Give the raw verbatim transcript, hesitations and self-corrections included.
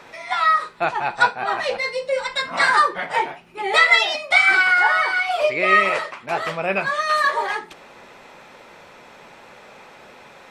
La! Patay na dito yung atat tao! Nanay, Inday! Sige, na, tumaray na.